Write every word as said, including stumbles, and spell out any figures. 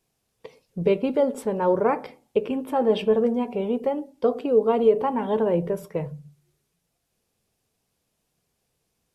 Begi beltzen haurrak ekintza desberdinak egiten toki ugarietan ager daitezke.